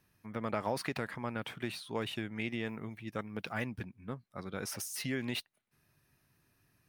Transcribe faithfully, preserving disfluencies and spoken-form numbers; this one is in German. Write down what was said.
Und wenn man da rausgeht, da kann man natürlich solche Medien irgendwie dann mit einbinden, ne? Also da ist das Ziel nicht,